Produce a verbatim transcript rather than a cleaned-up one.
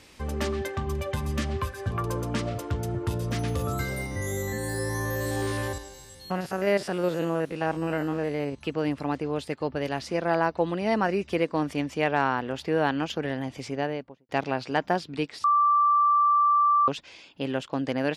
Buenas tardes, saludos de nuevo de Pilar, número nueve del equipo de informativos de COPE de la Sierra. La Comunidad de Madrid quiere concienciar a los ciudadanos sobre la necesidad de depositar las latas Brix en los contenedores